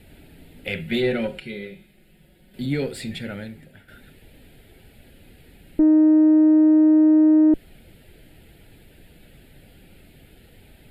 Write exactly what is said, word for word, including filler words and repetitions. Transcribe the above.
È vero che io sinceramente...